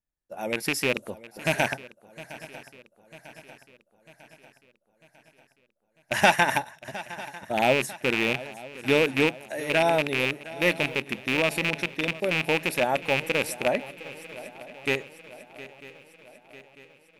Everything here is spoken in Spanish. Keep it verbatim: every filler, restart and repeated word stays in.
A ver si es cierto. Ah, súper bien. Yo, yo era a nivel de competitivo hace mucho tiempo en un juego que se llama Counter Strike. Que